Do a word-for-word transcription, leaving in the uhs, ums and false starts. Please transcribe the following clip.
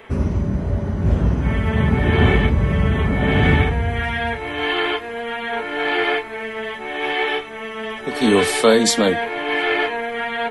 Look at your face, mate.